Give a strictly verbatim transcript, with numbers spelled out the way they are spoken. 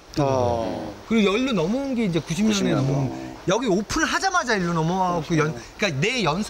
어. 그리고 열로 넘어온 게 이제 구십 년에 넘어온. 여기 오픈을 하자마자 일로 넘어가고 연, 그러니까 내 연속